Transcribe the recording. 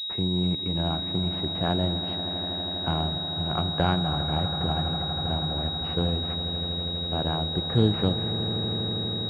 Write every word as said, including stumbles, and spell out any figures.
P, you know, I finished the challenge. Um, you know, I'm done now, right? Planning to put out more episodes. But um, because of